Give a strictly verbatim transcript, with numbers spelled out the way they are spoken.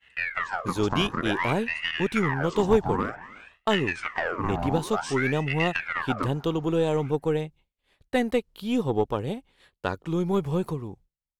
যদি A I অতি উন্নত হৈ পৰে আৰু নেতিবাচক পৰিণাম হোৱা সিদ্ধান্ত ল'বলৈ আৰম্ভ কৰে তেন্তে কি হ'ব পাৰে তাক লৈ মই ভয় কৰোঁ।